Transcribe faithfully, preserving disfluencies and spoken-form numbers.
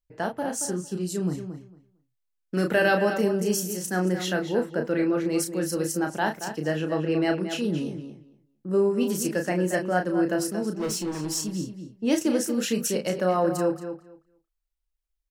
этап рассылки резюме. Мы проработаем десять основных шагов, которые можно использовать на практике даже во время обучения. Вы увидите, как они закладывают основу для сильного си ви. Если вы слушаете эту аудио